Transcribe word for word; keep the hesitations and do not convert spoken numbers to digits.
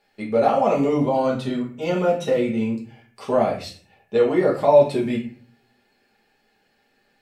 But I want to move on to imitating Christ, that we are called to be